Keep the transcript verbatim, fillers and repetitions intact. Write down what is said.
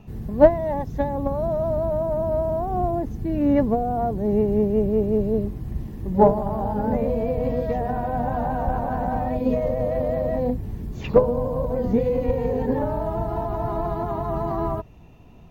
весело співали, вони яєчко зі